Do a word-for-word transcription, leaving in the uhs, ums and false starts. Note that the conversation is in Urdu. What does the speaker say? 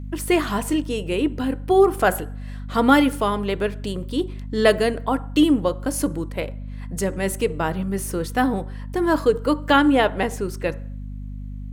سے حاصل کی گئی بھرپور فصل ہماری فارم لیبر ٹیم کی لگن اور ٹیم ورک کا ثبوت ہے۔ جب میں اس کے بارے میں سوچتا ہوں تو میں خود کو کامیاب محسوس کرتا ہوں۔